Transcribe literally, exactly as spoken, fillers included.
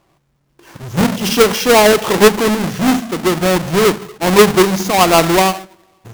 Vous qui cherchez à être reconnus justes devant Dieu en obéissant à la loi,